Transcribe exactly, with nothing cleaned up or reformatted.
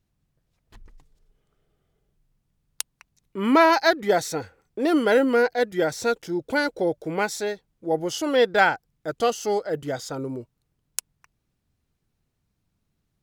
Mmaa aduasa ne mmarima aduasa tuu kwan kɔɔ Kumasi wɔ Bosome da a ɛtɔ so aduasa no mu.